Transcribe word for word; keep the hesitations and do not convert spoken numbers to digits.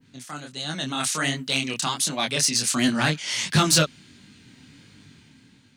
in front of them, and my friend Daniel Thompson, well, I guess he's a friend, right, comes up